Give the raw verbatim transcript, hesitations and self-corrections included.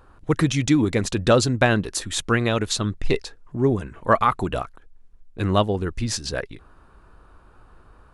What could you do against a dozen bandits who spring out of some pit, ruin, or aqueduct and level their pieces at you?